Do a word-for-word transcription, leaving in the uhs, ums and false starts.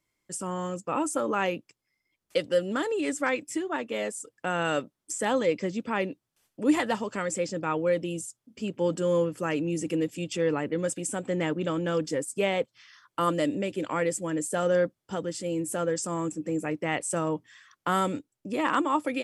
songs, but also like if the money is right too, I guess uh sell it, because you probably we had the whole conversation about where these people doing with like music in the future. Like there must be something that we don't know just yet, um that making artists want to sell their publishing, sell their songs and things like that. So um yeah, I'm all for getting